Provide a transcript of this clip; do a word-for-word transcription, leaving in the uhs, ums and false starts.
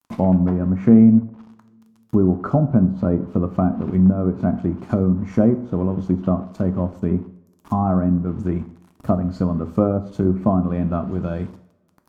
on the machine. We will compensate for the fact that we know it's actually cone shaped, so we'll obviously start to take off the higher end of the cutting cylinder first to finally end up with a